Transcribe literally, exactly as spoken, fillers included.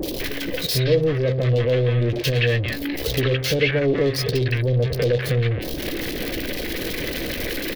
Znowu zapanowało milczenie, które przerwał ostry dzwonek telefonu.